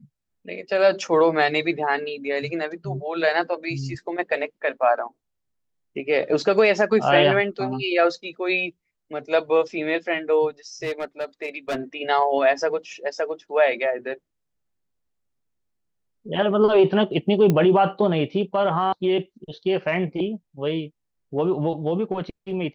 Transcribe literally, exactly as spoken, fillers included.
लेकिन चलो छोड़ो, मैंने भी ध्यान नहीं दिया, लेकिन अभी तू बोल रहा है ना तो अभी इस हम्म, चीज को मैं कनेक्ट कर पा रहा हूँ। ठीक है, उसका कोई ऐसा कोई फ्रेंड आया वेंड तो हाँ। नहीं है, या उसकी कोई मतलब फीमेल फ्रेंड हो जिससे मतलब तेरी बनती ना हो, ऐसा कुछ ऐसा कुछ हुआ है क्या इधर? यार मतलब इतना इतनी कोई बड़ी बात तो नहीं थी, पर हाँ ये उसकी एक फ्रेंड थी वही। वो भी वो, वो भी कोचिंग में ही